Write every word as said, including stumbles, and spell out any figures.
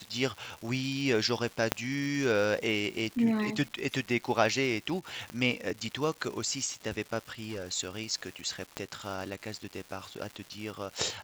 te dire oui, euh, j'aurais pas dû euh, et, et, tu- et Ouais. te, et te décourager et tout. Mais euh, dis-toi que aussi si tu n'avais pas pris euh, ce risque, tu serais peut-être à la case de départ à te dire euh,